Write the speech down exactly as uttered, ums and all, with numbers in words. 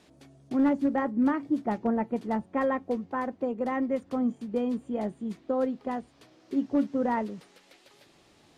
Una ciudad mágica con la que Tlaxcala comparte grandes coincidencias históricas y culturales.